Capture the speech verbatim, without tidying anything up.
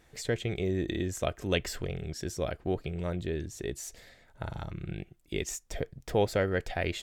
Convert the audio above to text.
Stretching is, is like leg swings, it's like walking lunges, it's um, it's t- torso rotation.